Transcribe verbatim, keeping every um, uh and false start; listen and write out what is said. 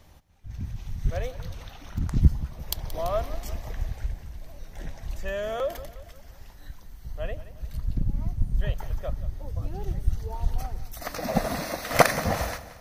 Ready? One, two, ready? Three, let's go.